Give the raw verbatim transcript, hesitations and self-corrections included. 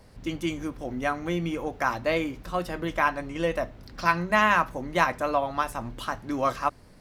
จริงๆคือผมยังไม่มีโอกาสได้เข้าใช้บริการอันนี้เลยแต่ครั้งหน้าผมอยากจะลองมาสัมผัสดูครับ